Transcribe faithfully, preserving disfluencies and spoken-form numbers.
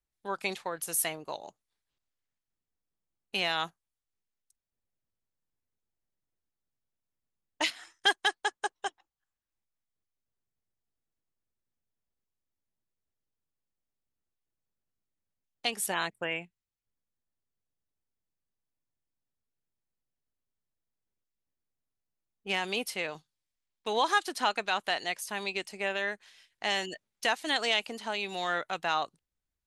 working towards the same goal. Yeah. Exactly. Yeah, me too. But we'll have to talk about that next time we get together. And definitely I can tell you more about